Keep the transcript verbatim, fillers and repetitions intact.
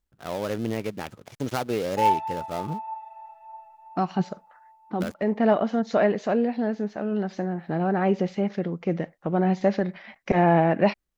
هو قريب مننا جدا على فكره، تحس انه صاحبي رايق كده، فاهمه؟ اه حصل. طب بس انت لو اصلا السؤال السؤال اللي احنا لازم نسأله لنفسنا، احنا لو انا عايزة اسافر وكده، طب انا هسافر كرحلة